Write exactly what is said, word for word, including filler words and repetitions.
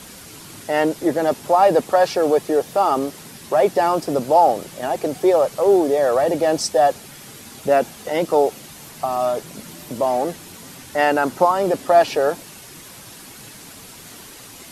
And you're going to apply the pressure with your thumb right down to the bone. And I can feel it, oh, there, right against that, that ankle uh, bone. And I'm applying the pressure